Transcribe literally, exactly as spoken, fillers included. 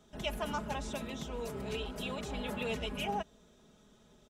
Я сама хорошо вяжу и очень люблю это дело.